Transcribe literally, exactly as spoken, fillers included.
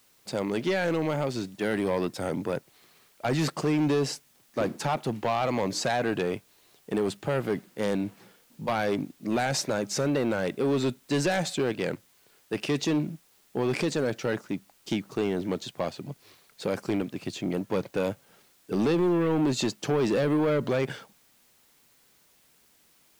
I'm like, yeah, I know my house is dirty all the time, but I just cleaned this like top to bottom on Saturday, and it was perfect. And by last night, Sunday night, it was a disaster again. The kitchen, well, the kitchen I try to keep, keep clean as much as possible, so I cleaned up the kitchen again. But uh, the living room is just toys everywhere. Like,